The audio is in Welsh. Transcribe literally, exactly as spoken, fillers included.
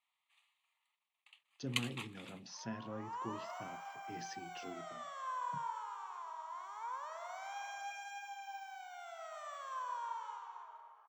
Dyma un o'r amseroedd gwaethaf es i drwyddo.